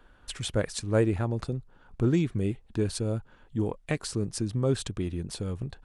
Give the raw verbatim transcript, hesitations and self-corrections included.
With respects to Lady Hamilton, believe me, dear sir, your Excellency's most obedient servant,